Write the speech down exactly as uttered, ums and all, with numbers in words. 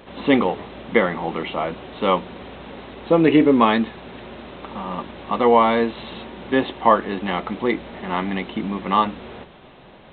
single bearing holder side. So something to keep in mind. Uh, otherwise, this part is now complete, and I'm going to keep moving on.